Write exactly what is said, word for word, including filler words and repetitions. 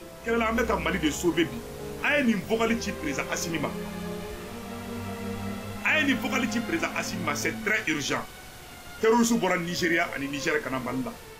Quel a mettre Mali de sauver bi. Aïe ni vocalité président Assimima. Aïe ni vocalité président Assimima, c'est très urgent. Terrorisme pour le Nigeria et le Nigeria Kanamanda.